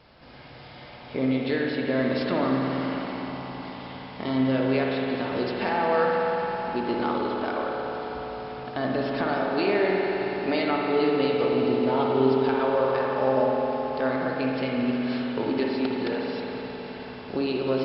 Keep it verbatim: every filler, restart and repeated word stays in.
here in New Jersey during the storm. And uh, we actually did not lose power. We did not lose power. And that's kind of weird. You may not believe me, but we did not lose power at all during Hurricane Sandy. But we just used this. We was